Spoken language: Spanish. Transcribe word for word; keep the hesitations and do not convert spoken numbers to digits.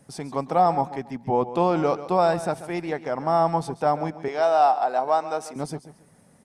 nos encontrábamos que tipo todo lo, toda esa feria que armábamos estaba muy pegada a las bandas y no se